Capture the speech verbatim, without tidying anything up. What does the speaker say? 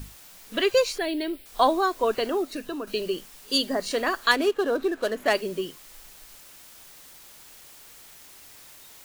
British సైన్యం ఔవా కోటను చుట్టుముట్టింది. ఈ ఘర్షణ అనేక రోజులు కొనసాగింది.